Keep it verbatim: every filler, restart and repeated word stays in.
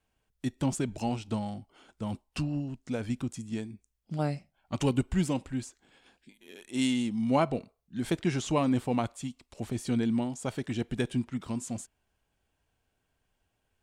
étend ses branches dans, dans toute la vie quotidienne. Ouais. En tout cas, de plus en plus. Et moi, bon, le fait que je sois en informatique professionnellement, ça fait que j'ai peut-être une plus grande sensibilité.